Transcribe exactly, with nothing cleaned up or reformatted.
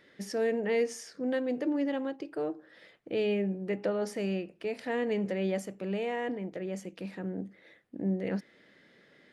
Son es un ambiente muy dramático, eh, de todo se quejan, entre ellas se pelean, entre ellas se quejan de